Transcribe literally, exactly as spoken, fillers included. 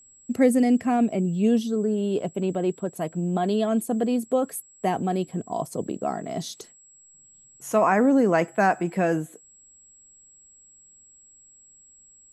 prison income. And usually if anybody puts like money on somebody's books, that money can also be garnished. So I really like that because